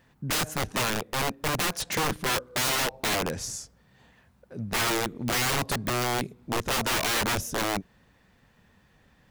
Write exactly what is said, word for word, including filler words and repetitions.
That's the thing, and, and that's true for all artists. They long to be with other artists and